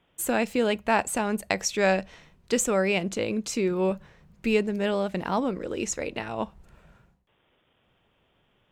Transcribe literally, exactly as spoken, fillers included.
So I feel like that sounds extra disorienting to be in the middle of an album release right now.